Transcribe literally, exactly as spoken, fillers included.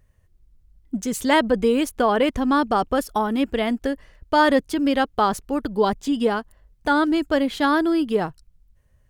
जिसलै बदेस दौरे थमां बापस औने परैंत्त भारत च मेरा पासपोर्ट गोआची गेआ तां में परेशान होई गेआ।